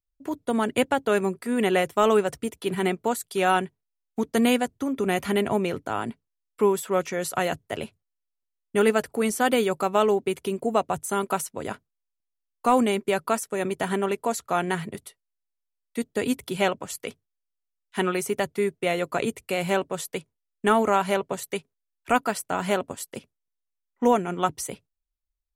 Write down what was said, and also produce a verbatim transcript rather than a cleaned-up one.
Loputtoman epätoivon kyyneleet valuivat pitkin hänen poskiaan, mutta ne eivät tuntuneet hänen omiltaan, Bruce Rogers ajatteli. Ne olivat kuin sade, joka valuu pitkin kuvapatsaan kasvoja. Kauneimpia kasvoja, mitä hän oli koskaan nähnyt. Tyttö itki helposti. Hän oli sitä tyyppiä, joka itkee helposti, nauraa helposti, rakastaa helposti. Luonnon lapsi.